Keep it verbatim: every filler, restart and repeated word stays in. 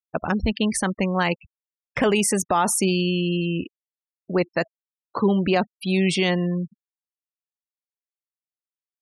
I'm thinking something like Kelis's Bossy with the cumbia fusion.